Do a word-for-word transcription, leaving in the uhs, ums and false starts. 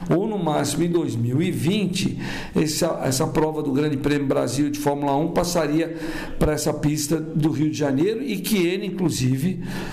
ou no máximo em dois mil e vinte, essa, essa prova do Grande Prêmio Brasil de Fórmula um passaria para essa pista do Rio de Janeiro, e que ele, inclusive,